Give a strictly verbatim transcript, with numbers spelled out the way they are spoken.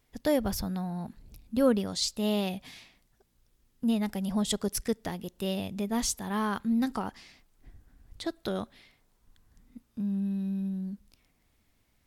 例えばその料理をしてね、なんか日本食作ってあげてで出したら、なんかちょっとうーん